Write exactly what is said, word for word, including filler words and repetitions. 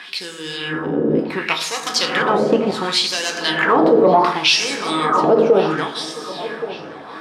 que, que parfois, quand il y a deux dossiers qui sont aussi valables l'un que l'autre, comment trancher, ben, c'est pas toujours évident.